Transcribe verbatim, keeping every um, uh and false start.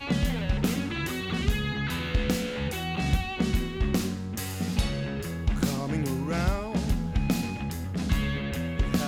Coming around,